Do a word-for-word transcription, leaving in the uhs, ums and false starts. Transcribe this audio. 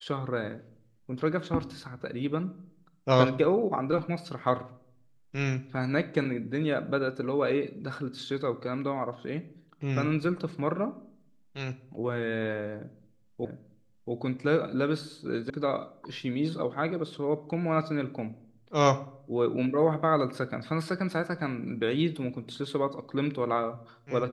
في شهر كنت راجع في شهر تسعة تقريبا. كان اه. الجو عندنا في مصر حر، امم. فهناك كان الدنيا بدأت اللي هو ايه، دخلت الشتاء والكلام ده معرفش ايه. فانا امم. نزلت في مرة امم. و... و... وكنت لا- لابس زي كده شيميز او حاجة، بس هو بكم وانا تاني الكم. اه. و... ومروح بقى على السكن. فانا السكن ساعتها كان بعيد، وما كنتش لسه بقى اتأقلمت ولا امم. ولا